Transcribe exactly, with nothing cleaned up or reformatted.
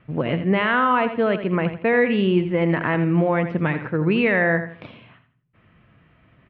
with. Now I feel like in my thirties and I'm more into my career,